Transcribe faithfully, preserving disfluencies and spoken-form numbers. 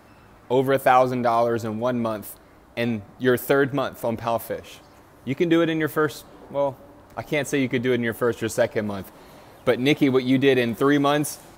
over a thousand dollars in one month in your third month on Palfish. You can do it in your first, well, I can't say you could do it in your first or second month, but Nikki, what you did in three months,